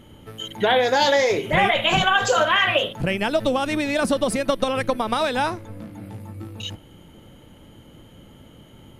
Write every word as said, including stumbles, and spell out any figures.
Dale, dale. Dale, que es el ocho, dale. Reinaldo, tú vas a dividir esos doscientos dólares con mamá, ¿verdad?